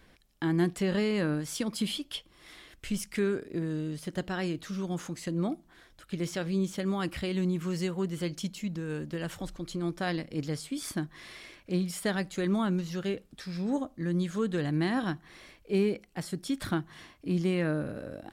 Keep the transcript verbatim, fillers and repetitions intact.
un intérêt euh, scientifique, puisque euh, cet appareil est toujours en fonctionnement. Donc, il a servi initialement à créer le niveau zéro des altitudes de la France continentale et de la Suisse. Et il sert actuellement à mesurer toujours le niveau de la mer. Et à ce titre, il est euh,